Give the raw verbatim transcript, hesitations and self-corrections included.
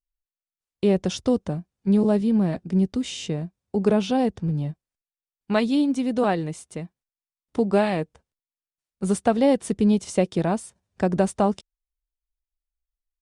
И это что-то неуловимое, гнетущее, угрожает мне, моей индивидуальности, пугает, заставляет цепенеть всякий раз, когда сталкиваюсь